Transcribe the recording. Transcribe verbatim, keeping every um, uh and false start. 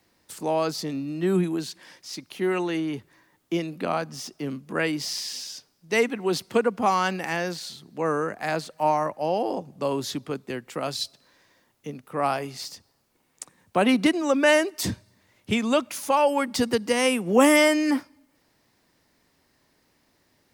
flaws and knew he was securely in God's embrace. David was put upon, as were, as are all those who put their trust in Christ. But he didn't lament. He looked forward to the day when